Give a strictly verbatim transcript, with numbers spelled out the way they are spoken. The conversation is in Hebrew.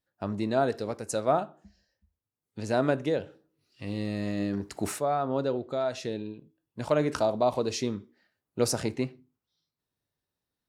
המדינה, לטובת הצבא, וזה היה מאתגר. תקופה מאוד ארוכה של, אני יכול להגיד לך, ארבעה חודשים לא שחיתי.